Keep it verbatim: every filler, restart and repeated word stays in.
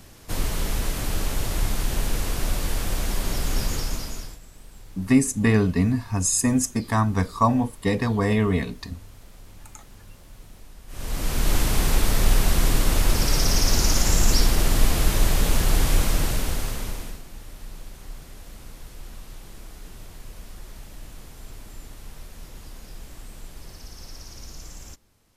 This building has since become the home of Getaway Realty.